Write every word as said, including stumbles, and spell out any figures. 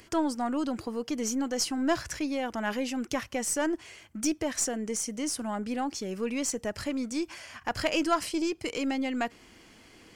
intenses dans l'Aude ont provoqué des inondations meurtrières dans la région de Carcassonne. Dix personnes décédées selon un bilan qui a évolué cet après-midi. Après Édouard Philippe, Emmanuel Macron.